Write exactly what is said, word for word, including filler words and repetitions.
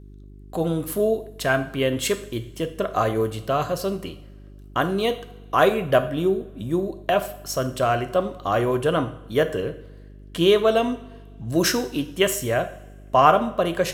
कुङ्ग्-फू championship इत्यत्र आयोजिताः सन्ति, अन्यत् ऐ डब्ल्यू यू एफ् सञ्चालितम् आयोजनं यत् केवलं वुशु इत्यस्य पारम्परिक